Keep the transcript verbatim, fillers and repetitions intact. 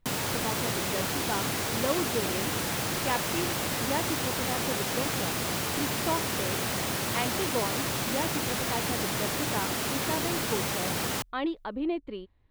माझ्या दिग्दर्शिका लव जोरेन, कॅप्टिन या चित्रपटाचे दिग्दर्शक क्रिस्टॉफ पेट, अँटिगॉन या चित्रपटाच्या दिग्दर्शिका इसाबेल कोचर आणि अभिनेत्री